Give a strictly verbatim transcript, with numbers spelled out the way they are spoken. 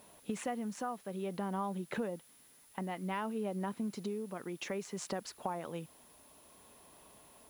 He said himself that he had done all he could, and that now he had nothing to do but retrace his steps quietly.